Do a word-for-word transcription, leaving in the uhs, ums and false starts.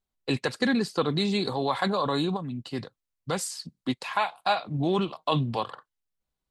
التفكير الاستراتيجي هو حاجة قريبة من كده، بس بتحقق جول أكبر.